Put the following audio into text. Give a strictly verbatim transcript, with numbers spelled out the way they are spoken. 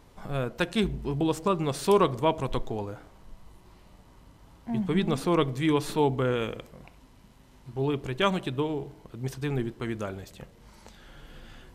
Таких було складено сорок два протоколи. Відповідно, сорок дві особи були притягнуті до адміністративної відповідальності.